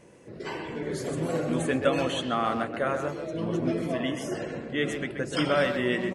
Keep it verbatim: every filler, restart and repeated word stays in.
Nos sentamos na, na casa, estamos muito felizes e a expectativa é de, de